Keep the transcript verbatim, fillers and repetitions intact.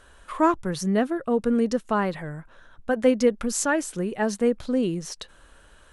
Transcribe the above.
Croppers never openly defied her, but they did precisely as they pleased.